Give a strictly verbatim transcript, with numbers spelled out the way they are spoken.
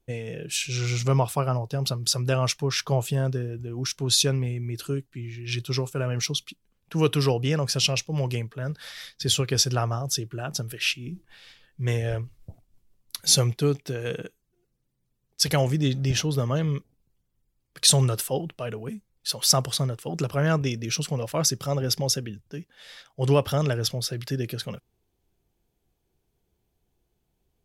Mais je, je veux m'en refaire à long terme. Ça me, ça me dérange pas. Je suis confiant de, de où je positionne mes, mes trucs. Puis j'ai toujours fait la même chose. Puis tout va toujours bien. Donc ça ne change pas mon game plan. C'est sûr que c'est de la merde, c'est plate, ça me fait chier. Mais euh, somme toute, euh, tu sais, quand on vit des, des choses de même qui sont de notre faute, by the way, qui sont cent pour cent de notre faute, la première des, des choses qu'on doit faire, c'est prendre responsabilité. On doit prendre la responsabilité de ce qu'on a fait.